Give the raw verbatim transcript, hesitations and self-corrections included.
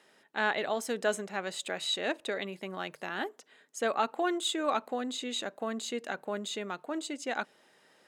Uh, it also doesn't have a stress shift or anything like that. So, akonshū, akonshish, akonshit, akonshim, akonshitia.